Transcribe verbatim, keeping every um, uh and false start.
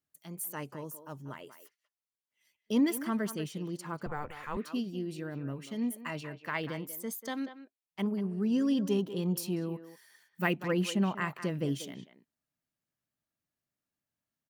and cycles of life. In this conversation, we talk about how to use your emotions as your guidance system, and we really dig into vibrational activation.